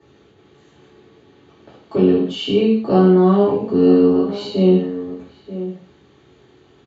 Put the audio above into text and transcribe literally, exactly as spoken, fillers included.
включи канал гэлакси